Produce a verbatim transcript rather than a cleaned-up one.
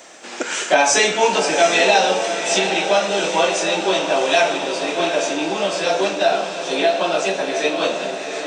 Cada seis puntos se cambia de lado, siempre y cuando los jugadores se den cuenta, o el árbitro se dé cuenta. Si ninguno se da cuenta, seguirá jugando así hasta que se den cuenta.